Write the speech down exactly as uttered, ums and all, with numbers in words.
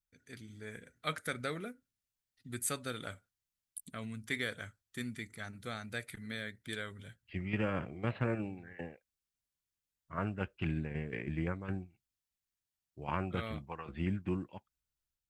ال- اكتر دولة بتصدر القهوة او منتجة القهوة، تنتج عندها عندها كمية كبيرة أوي من القهوة. كبيرة مثلا. آه، عندك ال- اليمن، وعندك اه. البرازيل، دول